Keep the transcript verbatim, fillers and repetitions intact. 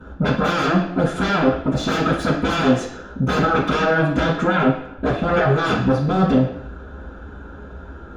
McLaren was found with a shock of surprise, but on the corner of that round, a human heart was beating.